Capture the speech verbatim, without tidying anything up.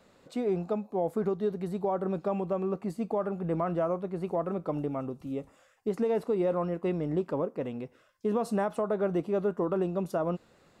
अच्छी income profit होती है तो किसी क्वार्टर में कम होता है, मतलब किसी क्वार्टर में डिमांड ज़्यादा होता है, किसी क्वार्टर में कम डिमांड होती है, इसलिए इसको ईयर ऑन ईयर को ही मेनली कवर करेंगे। इस बार स्नैपशॉट अगर देखिएगा तो टोटल इनकम सेवन